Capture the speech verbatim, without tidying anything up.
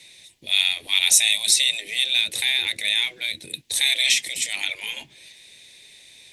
Euh, voilà, c'est aussi une ville très agréable, très riche culturellement.